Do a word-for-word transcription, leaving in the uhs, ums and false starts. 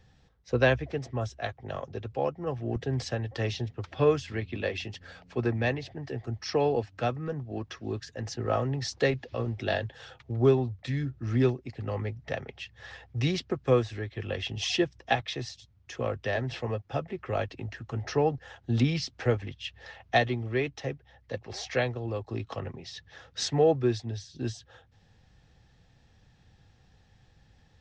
South Africans must act now. The Department of Water and Sanitation's proposed regulations for the management and control of government waterworks and surrounding state-owned land will do real economic damage. These proposed regulations shift access to our dams from a public right into controlled lease privilege, adding red tape that will strangle local economies. Small businesses